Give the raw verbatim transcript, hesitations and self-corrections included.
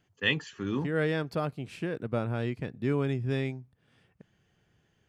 Thanks, fool. Here I am talking shit about how you can't do anything.